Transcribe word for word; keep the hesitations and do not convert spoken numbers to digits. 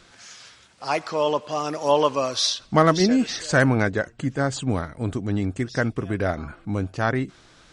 Malam ini saya mengajak kita semua untuk menyingkirkan perbedaan, mencari